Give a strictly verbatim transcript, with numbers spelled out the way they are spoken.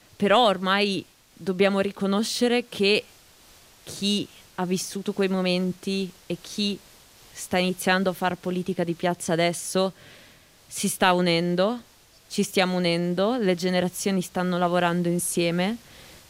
Però ormai dobbiamo riconoscere che chi ha vissuto quei momenti e chi sta iniziando a fare politica di piazza adesso si sta unendo, ci stiamo unendo, le generazioni stanno lavorando insieme